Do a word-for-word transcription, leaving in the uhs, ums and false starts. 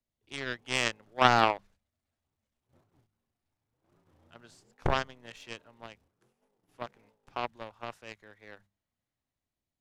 Here again. Wow. I'm just climbing this shit. I'm like fucking Pablo Huffaker here.